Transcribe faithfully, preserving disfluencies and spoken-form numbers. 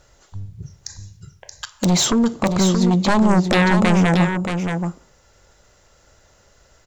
Рисунок по произведению Павла Бажова.